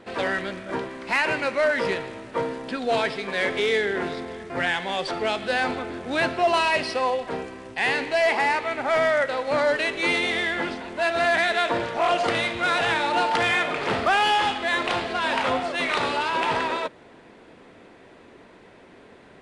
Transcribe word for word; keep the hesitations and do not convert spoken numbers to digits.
Thurman had an aversion to washing their ears. Grandma scrubbed them with the Lysol, and they haven't heard a word in years. Then they had a whole sing right out of Grandma. Oh, Grandma's Lysol, sing all out.